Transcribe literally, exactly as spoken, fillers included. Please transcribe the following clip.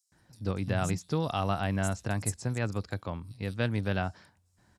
do Idealistu, ale aj na stránke chcem viac bodka com. Je veľmi veľa